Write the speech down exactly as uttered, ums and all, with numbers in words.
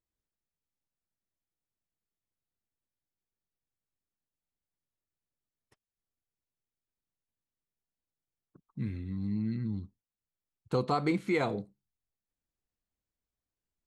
Hum. Então tá bem fiel.